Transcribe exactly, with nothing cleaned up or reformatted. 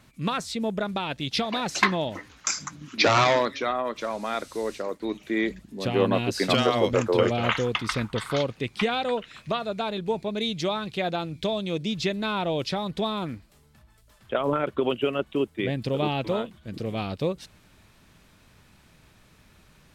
Massimo Brambati. Ciao Massimo. Ciao, ciao, ciao Marco, ciao a tutti. Buongiorno ciao, a tutti i nostri ascoltatori. Ben trovato, ti sento forte e chiaro. Vado a dare il buon pomeriggio anche ad Antonio Di Gennaro. Ciao Antoine. Ciao Marco, buongiorno a tutti. Ben trovato, ben trovato.